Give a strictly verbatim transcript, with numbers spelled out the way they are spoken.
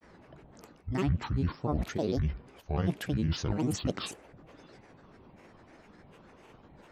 nine three four three, five three seven six.